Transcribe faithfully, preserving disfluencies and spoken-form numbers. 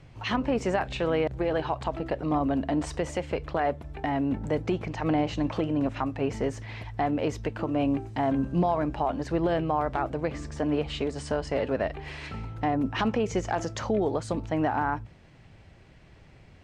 Handpiece is actually a really hot topic at the moment, and specifically um, the decontamination and cleaning of handpieces um, is becoming um, more important as we learn more about the risks and the issues associated with it. Um, handpieces as a tool are something that are